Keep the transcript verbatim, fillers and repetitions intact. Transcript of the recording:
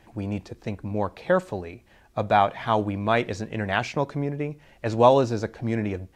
We need to think more carefully about how we might, as an international community, as well as as a community of